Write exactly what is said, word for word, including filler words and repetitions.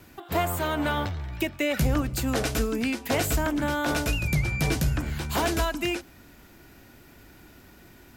फैसाना केते हेउछु तुही फैसाना हलादी